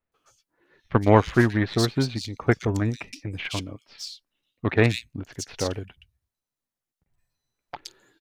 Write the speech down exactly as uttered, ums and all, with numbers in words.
For more free resources, you can click the link in the show notes. Okay, let's get started.